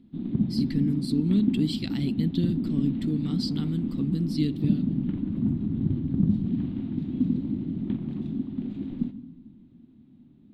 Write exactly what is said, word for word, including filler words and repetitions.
Sie können somit durch geeignete Korrekturmaßnahmen kompensiert werden.